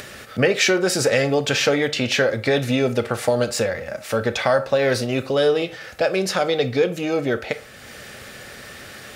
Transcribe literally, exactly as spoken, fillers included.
Make sure this is angled to show your teacher a good view of the performance area. For guitar players and ukulele, that means having a good view of your